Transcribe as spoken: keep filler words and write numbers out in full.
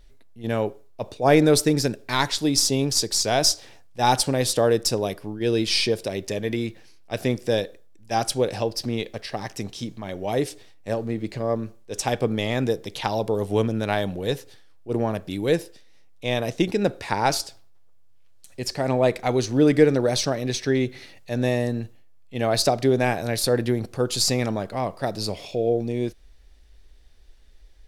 you know, applying those things and actually seeing success, that's when I started to like really shift identity. I think that that's what helped me attract and keep my wife. It helped me become the type of man that the caliber of women that I am with would want to be with. And I think in the past, it's kind of like I was really good in the restaurant industry, and then, you know, I stopped doing that and I started doing purchasing, and I'm like, oh crap, this is a whole new